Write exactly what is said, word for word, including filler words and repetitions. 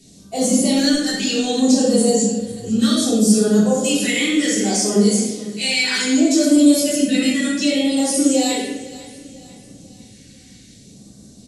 El sistema educativo muchas veces no funciona por diferentes razones. Eh, hay muchos niños que simplemente no quieren ir a estudiar